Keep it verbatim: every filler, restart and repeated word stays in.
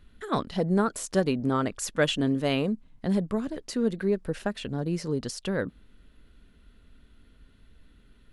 Count had not studied non-expression in vain, and had brought it to a degree of perfection not easily disturbed.